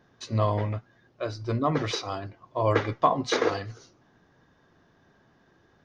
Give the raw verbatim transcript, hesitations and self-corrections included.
It is known as the number sign or the pound sign.